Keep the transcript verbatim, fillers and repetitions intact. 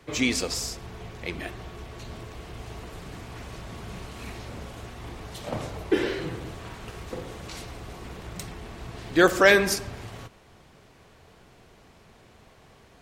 Jesus. Amen. Dear friends,